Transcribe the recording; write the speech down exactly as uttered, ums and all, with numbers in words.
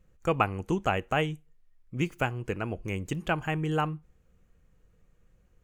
có bằng tú tài Tây, viết văn từ năm một nghìn chín trăm hai mươi lăm.